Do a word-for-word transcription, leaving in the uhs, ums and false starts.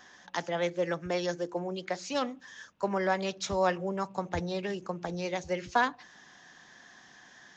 a través de los medios de comunicación, como lo han hecho algunos compañeros y compañeras del F A.